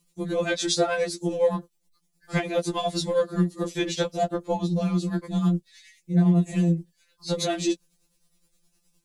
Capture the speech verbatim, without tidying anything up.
We'll go exercise or crank out some office work or, or finish up that proposal I was working on, you know, and sometimes you